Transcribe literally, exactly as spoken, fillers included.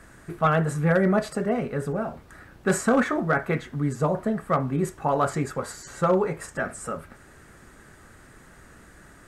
We find this very much today as well. The social wreckage resulting from these policies was so extensive